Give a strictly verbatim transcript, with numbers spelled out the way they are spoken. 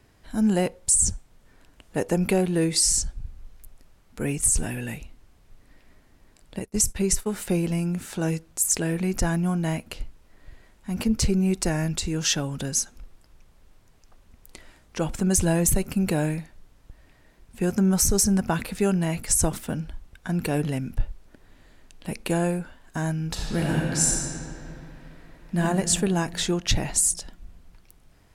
and lips. Let them go loose. Breathe slowly. Let this peaceful feeling float slowly down your neck and continue down to your shoulders. Drop them as low as they can go. Feel the muscles in the back of your neck soften and go limp. Let go and relax. Now let's relax your chest.